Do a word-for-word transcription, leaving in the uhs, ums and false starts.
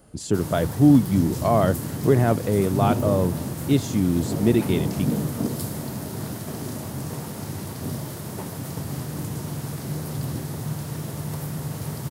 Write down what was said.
certify who you are, we're going to have a lot of issues mitigating people.